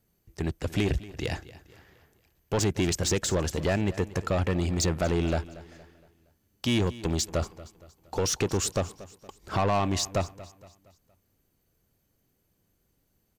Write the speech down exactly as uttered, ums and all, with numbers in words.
flirttiä, positiivista seksuaalista jännitettä kahden ihmisen välillä, kiihottumista, kosketusta, halaamista,